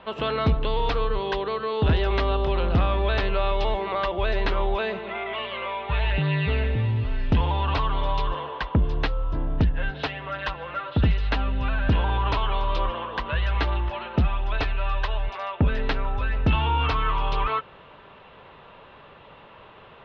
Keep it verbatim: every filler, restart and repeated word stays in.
No suenan tururururu. La llamada por el highway, lo hago my way, no way. Turururu. Encima ya una sisa, güey. Turururu. La llamada por el highway, lo hago my way, no way. Turururu.